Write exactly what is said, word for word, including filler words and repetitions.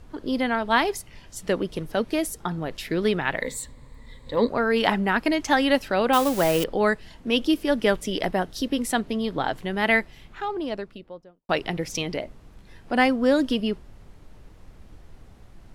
need in our lives so that we can focus on what truly matters. Don't worry, I'm not going to tell you to throw it all away or make you feel guilty about keeping something you love, no matter how many other people don't quite understand it. But I will give you